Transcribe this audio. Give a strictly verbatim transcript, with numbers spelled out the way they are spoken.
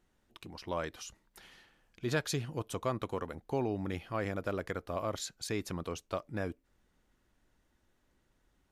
tutkimuslaitos. Lisäksi Otso Kantokorven kolumni, aiheena tällä kertaa Ars seitsemäntoista näyttää.